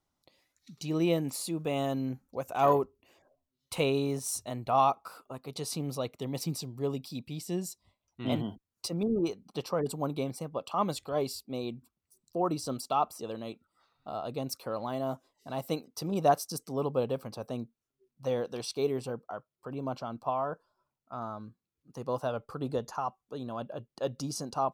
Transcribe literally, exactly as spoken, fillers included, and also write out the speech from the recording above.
Delia and Subban without Taze and Doc, like it just seems like they're missing some really key pieces. Mm-hmm. And to me, Detroit is a one game sample. But Thomas Greiss made forty some stops the other night uh, against Carolina, and I think to me that's just a little bit of difference. I think their their skaters are, are pretty much on par. Um, they both have a pretty good top, you know, a, a, a decent top